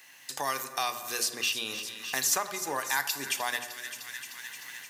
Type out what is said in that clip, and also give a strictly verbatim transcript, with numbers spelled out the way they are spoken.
part of, of this machine, and some people are actually trying to